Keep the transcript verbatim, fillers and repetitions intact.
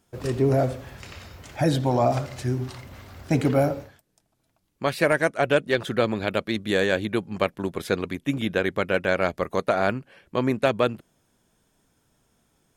They do have Hezbollah to think about. Masyarakat adat yang sudah menghadapi biaya hidup empat puluh persen lebih tinggi daripada daerah perkotaan meminta bantuan